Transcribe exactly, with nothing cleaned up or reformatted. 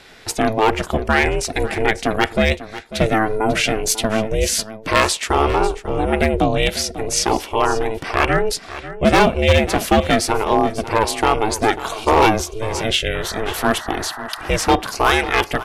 their logical brains and connect directly to their emotions to release past trauma, limiting beliefs, and self-harming patterns without needing to focus on all of the past traumas that caused these issues in the first place. He's helped client after